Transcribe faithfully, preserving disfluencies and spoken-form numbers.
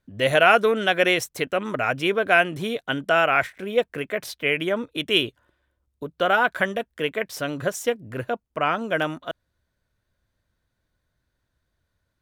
देहरादून्नगरे स्थितं राजीवगान्धी अन्ताराष्ट्रियक्रिकेट् स्टेडियम् इति उत्तराखण्डक्रिकेट्सङ्घस्य गृहप्राङ्गणम् अस्ति।